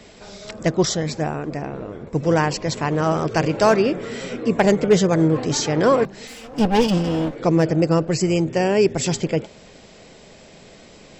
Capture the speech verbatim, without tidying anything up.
de curses de, de populars que es fan al, al territori, i per tant també és una bona notícia, no? I bé, i com a, també com a presidenta, i per això estic aquí.